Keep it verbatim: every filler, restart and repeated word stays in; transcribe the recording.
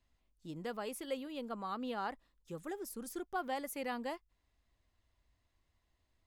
இந்த வயசுலயும் எங்க மாமியார் எவ்வளவு சுறுசுறுப்பா வேலை செய்றாங்க.